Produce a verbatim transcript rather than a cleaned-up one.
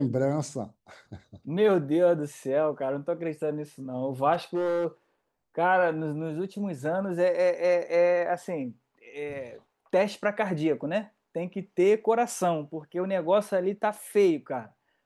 lembrança. Meu Deus do céu, cara, não tô acreditando nisso não. O Vasco, cara, nos, nos últimos anos é, é, é, é assim, é teste para cardíaco, né? Tem que ter coração, porque o negócio ali tá feio, cara.